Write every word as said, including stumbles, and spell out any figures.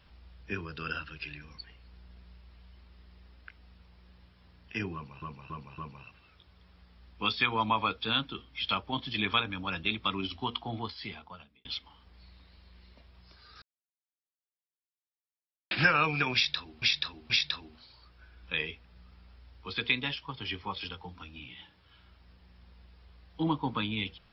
Eu adorava aquele homem. Eu amava, amava, amava. Você o amava tanto que está a ponto de levar a memória dele para o esgoto com você agora mesmo. Não, não estou, estou, estou. Ei, você tem dez cotas de votos da companhia. Uma companhia que